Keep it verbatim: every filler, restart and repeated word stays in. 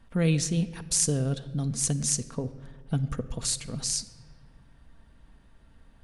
crazy, absurd, nonsensical, and preposterous.